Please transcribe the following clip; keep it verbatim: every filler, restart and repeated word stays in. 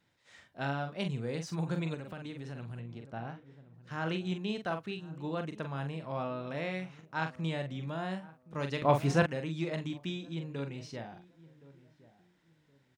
Um, anyway, semoga minggu depan dia bisa nemenin kita. Kali ini tapi gue ditemani oleh Agnia Dima, Project Officer dari U N D P Indonesia.